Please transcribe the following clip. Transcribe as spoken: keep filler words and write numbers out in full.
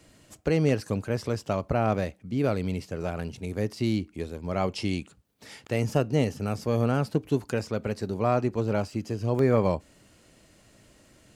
V premiérskom kresle stal práve bývalý minister zahraničných vecí Jozef Moravčík. Ten sa dnes na svojho nástupcu v kresle predsedu vlády pozerá síce zhovievavo,